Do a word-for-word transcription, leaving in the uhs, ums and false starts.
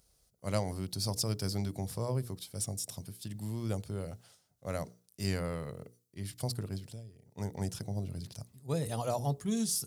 voilà, on veut te sortir de ta zone de confort, il faut que tu fasses un titre un peu feel good, un peu... Euh, voilà. Et, euh, et je pense que le résultat, est, on, est, on est très content du résultat. Ouais, alors en plus,